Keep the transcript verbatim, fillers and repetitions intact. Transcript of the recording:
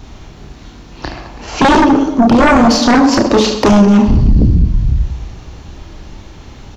фильм белое солнце пустыни.